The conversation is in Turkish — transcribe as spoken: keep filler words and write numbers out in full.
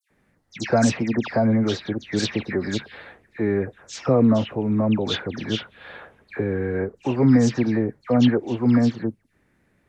Bir tanesi gidip kendini gösterip geri çekilebilir. Ee, sağından solundan dolaşabilir. Ee, uzun menzilli, önce uzun menzilli